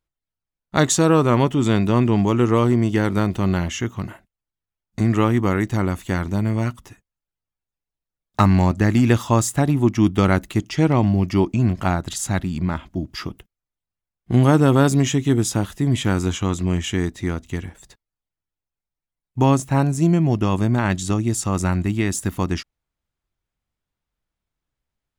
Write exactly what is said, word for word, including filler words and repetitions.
اکثر آدما تو زندان دنبال راهی میگردن تا نشه کنن. این راهی برای تلف کردن وقته. اما دلیل خاصتری وجود دارد که چرا موجو اینقدر سریع محبوب شد. اونقدر عوض میشه که به سختی میشه ازش آزمایش اعتیاد گرفت. باز تنظیم مداوم اجزای سازنده استفاده شد.